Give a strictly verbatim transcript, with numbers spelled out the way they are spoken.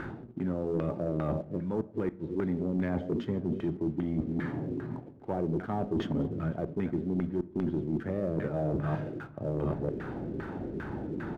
you know, uh, uh, in most places, winning one national championship would be quite an accomplishment. I, I think as many good teams as we've had, uh, uh,